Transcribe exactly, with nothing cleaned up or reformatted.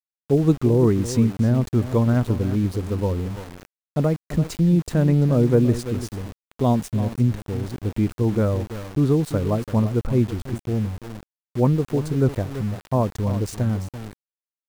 All the glory seemed now to have gone out of the leaves of the volume, and I continued turning them over listlessly, glancing at intervals at the beautiful girl, who was also like one of the pages before me, wonderful to look at and hard to understand.